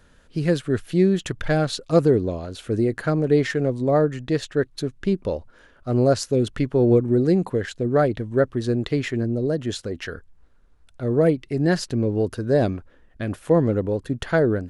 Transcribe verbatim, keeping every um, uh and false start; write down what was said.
He has refused to pass other laws for the accommodation of large districts of people, unless those people would relinquish the right of representation in the legislature, a right inestimable to them and formidable to tyrants